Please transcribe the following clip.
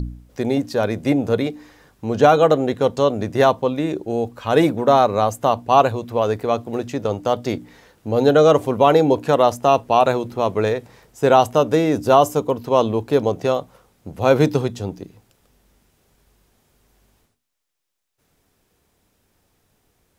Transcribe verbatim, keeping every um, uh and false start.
तीन चार दिन धरी मुजागड़ निकट निधियापल्ली और खारीगुड़ा रास्ता पार होता देखा मिली। दंताटी भंजनगर फुलबाणी मुख्य रास्ता पार होता बेले से रास्ता दे जास करुवा लोके मध्य भयभीत होइछन्ति।